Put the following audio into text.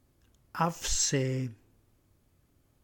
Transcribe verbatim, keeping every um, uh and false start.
I've say